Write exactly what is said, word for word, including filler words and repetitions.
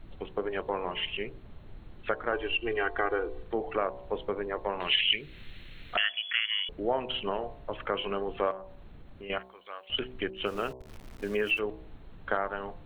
pozbawienia wolności. Za kradzież mienia karę dwóch lat pozbawienia wolności, a łączną oskarżonemu za niejako za wszystkie czyny wymierzył karę